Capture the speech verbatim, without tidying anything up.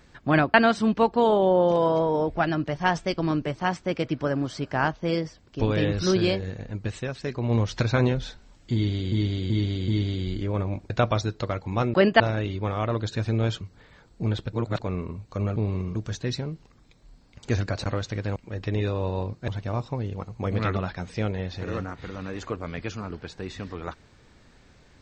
Bueno, cuéntanos un poco cuándo empezaste, cómo empezaste, qué tipo de música haces, quién pues, te influye. Eh, empecé hace como unos tres años y, y, y, y bueno, etapas de tocar con banda. Cuenta. Y bueno, ahora lo que estoy haciendo es un espectáculo con, con un Loop Station, que es el cacharro este que tengo, he tenido aquí abajo y bueno, voy metiendo una, las canciones. Perdona, eh. perdona, discúlpame, ¿qué es una Loop Station? Porque la...